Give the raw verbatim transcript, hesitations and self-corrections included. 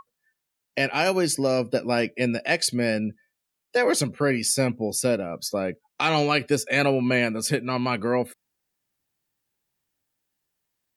And I always loved that, like, in the X-Men, there were some pretty simple setups. Like, I don't like this animal man that's hitting on my girlfriend.